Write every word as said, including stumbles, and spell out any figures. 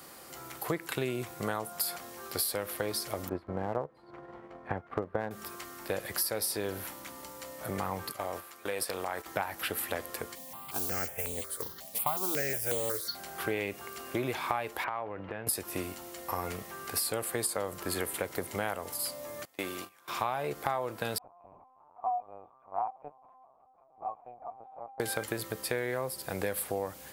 quickly melt the surface of these metals and prevent the excessive amount of laser light back reflected and not being absorbed. Fiber lasers create really high power density on the surface of these reflective metals. The high power density of the surface of these materials, and therefore